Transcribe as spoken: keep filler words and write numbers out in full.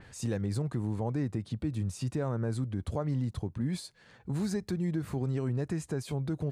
Si la maison que vous vendez est équipée d'une citerne à mazout de trois mille litres au plus, vous êtes tenu de fournir une attestation de